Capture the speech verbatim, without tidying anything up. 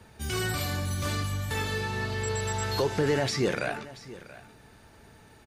Cope de la Sierra.